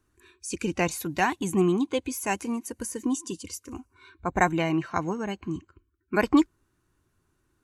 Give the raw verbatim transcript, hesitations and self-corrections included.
Секретарь суда и знаменитая писательница по совместительству, поправляя меховой воротник. Воротник